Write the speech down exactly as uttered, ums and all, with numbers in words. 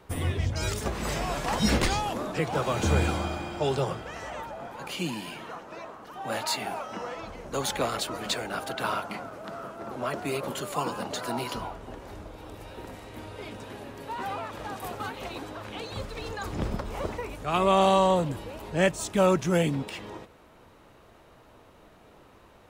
Picked up our trail. Hold on. A key. Where to? Those guards will return after dark. Might be able to follow them to the needle. Come on! Let's go drink.